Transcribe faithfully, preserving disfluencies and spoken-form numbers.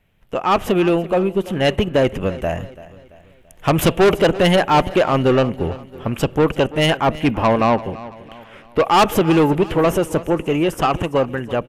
तो आप सभी लोगों का भी कुछ नैतिक दायित्व बनता है। हम सपोर्ट करते हैं आपके आंदोलन को, हम सपोर्ट करते हैं आपकी भावनाओं को, तो आप सभी लोग भी थोड़ा सा सपोर्ट करिए सार्थक गवर्नमेंट जॉब